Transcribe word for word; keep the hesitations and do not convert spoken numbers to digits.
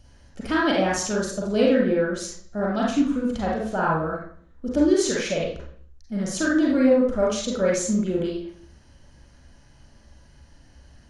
The comet asters of later years are a much improved type of flower with a looser shape and a certain degree of approach to grace and beauty.